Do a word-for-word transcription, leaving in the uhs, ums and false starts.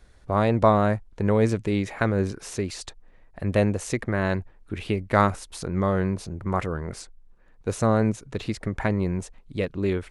By and by the noise of these hammers ceased, and then the sick man could hear gasps and moans and mutterings, the signs that his companions yet lived.